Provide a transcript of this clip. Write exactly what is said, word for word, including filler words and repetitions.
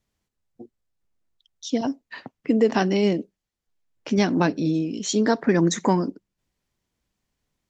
키야? 근데 나는 그냥 막 이 싱가포르 영주권